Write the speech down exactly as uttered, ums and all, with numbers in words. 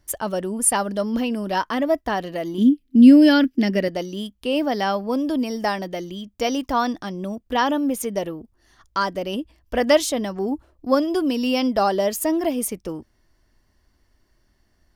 ಅವರು ಸಾವಿರದ ಒಂಬೈನೂರ ಅರವತ್ತಾರರಲ್ಲಿ ನ್ಯೂಯಾರ್ಕ್ ನಗರದಲ್ಲಿ ಕೇವಲ ಒಂದು ನಿಲ್ದಾಣದಲ್ಲಿ ಟೆಲಿಥಾನ್ ಅನ್ನು ಪ್ರಾರಂಭಿಸಿದರು, ಆದರೆ ಪ್ರದರ್ಶನವು ಒಂದು ಮಿಲಿಯನ್ ಡಾಲರ್ ಸಂಗ್ರಹಿಸಿತು.